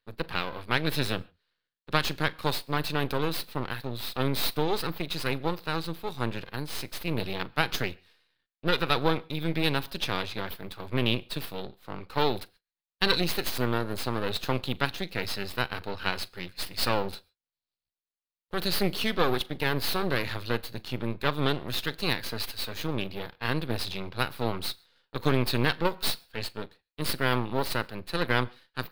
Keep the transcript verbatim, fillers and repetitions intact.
with the power of magnetism. The battery pack costs ninety-nine dollars from Apple's own stores and features a one thousand four hundred sixty milliamp battery. Note that that won't even be enough to charge the iPhone twelve mini to full from cold. And at least it's slimmer than some of those chunky battery cases that Apple has previously sold. Protests in Cuba, which began Sunday, have led to the Cuban government restricting access to social media and messaging platforms. According to NetBlocks, Facebook, Instagram, WhatsApp and Telegram have